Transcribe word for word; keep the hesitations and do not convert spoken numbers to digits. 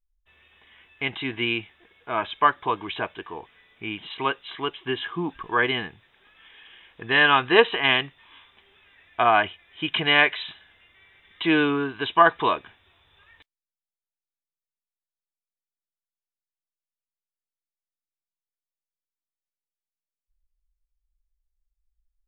into the uh, spark plug receptacle. He sli slips this hoop right in. And then on this end, uh, he connects to the spark plug.